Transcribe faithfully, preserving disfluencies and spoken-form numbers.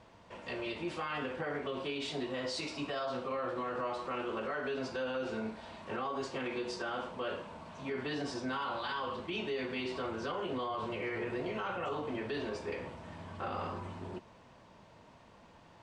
I mean, if you find the perfect location that has sixty thousand cars going across the front of it like our business does and, and all this kind of good stuff, but your business is not allowed to be there based on the zoning laws in your area, then you're not going to open your business there. Um,